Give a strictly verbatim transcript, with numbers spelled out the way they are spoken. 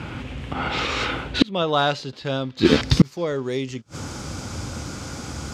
This is my last attempt before I rage again.